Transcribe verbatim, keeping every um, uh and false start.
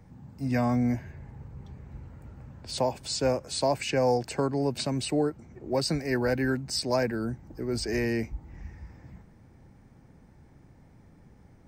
young soft shell, soft shell turtle of some sort. It wasn't a red-eared slider. It was a